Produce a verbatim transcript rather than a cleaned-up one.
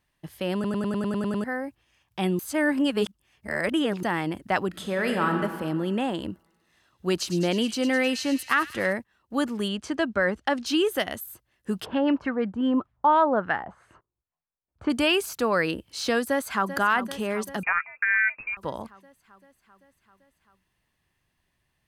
a family her and serving a son that would carry on the family name, which many generations after would lead to the birth of Jesus, who came to redeem all of us. Today's story shows us how God cares about people.